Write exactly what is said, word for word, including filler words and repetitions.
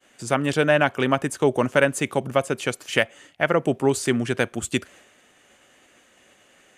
Zaměřené na klimatickou konferenci C O P dvacet šest vše. Evropu Plus si můžete pustit